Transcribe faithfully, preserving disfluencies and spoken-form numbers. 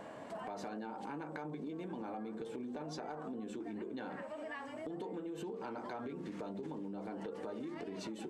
Pasalnya, anak kambing ini mengalami kesulitan saat menyusu induknya. Untuk menyusu, anak kambing dibantu menggunakan dot bayi berisi susu